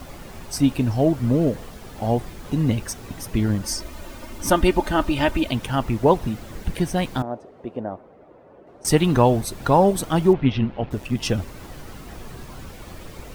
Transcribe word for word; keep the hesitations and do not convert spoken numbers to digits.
so you can hold more of the next experience. Some people can't be happy and can't be wealthy because they aren't big enough. Setting goals. Goals are your vision of the future.